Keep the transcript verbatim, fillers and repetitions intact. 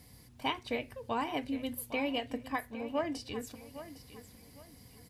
Patrick, why have you been staring at the carton of orange juice?